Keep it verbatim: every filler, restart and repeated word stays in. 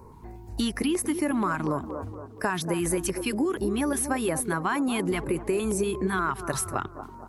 и Кристофер Марло. Каждая из этих фигур имела свои основания для претензий на авторство.